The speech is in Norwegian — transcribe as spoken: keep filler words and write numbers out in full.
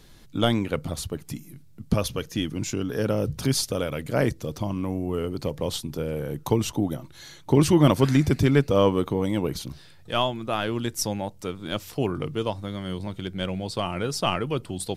lengre perspektiv, perspektiv unnskyld, er det trist eller er det greit at han nå overtar plassen til Kolskogen? Kolskogen har fått lite tillit av Kåre Ingebrigtsen. Ja, men det er jo litt sånn at ja, foreløpig da, det kan vi jo snakke litt mer om, og så er det, så er det jo bare to stopp